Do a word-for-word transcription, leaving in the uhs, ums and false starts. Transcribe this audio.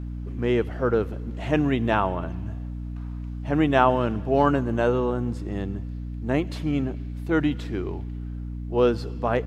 may have heard of Henry Nouwen. Henry Nouwen, born in the Netherlands in nineteen thirty-two, was by